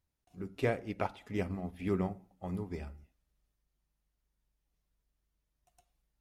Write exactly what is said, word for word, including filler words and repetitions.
Le cas est particulièrement violent en Auvergne.